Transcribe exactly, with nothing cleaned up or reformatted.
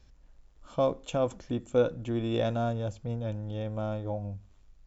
Hugh Charles Clifford Juliana Yasin and Emma Yong